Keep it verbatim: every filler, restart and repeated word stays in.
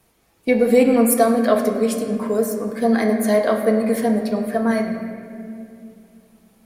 Wir bewegen uns damit auf dem richtigen Kurs und können eine zeitaufwendige Vermittlung vermeiden.